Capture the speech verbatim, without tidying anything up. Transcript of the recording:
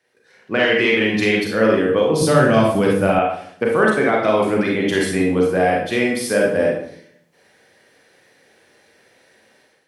Larry, David, and James earlier, but we'll start it off with uh, the first thing I thought was really interesting was that James said that